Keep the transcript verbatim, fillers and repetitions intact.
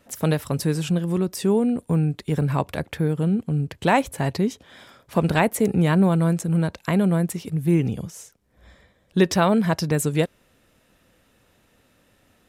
von der Französischen Revolution und ihren Hauptakteuren und gleichzeitig vom dreizehnten Januar neunzehnhunderteinundneunzig in Vilnius. Litauen hatte der Sowjet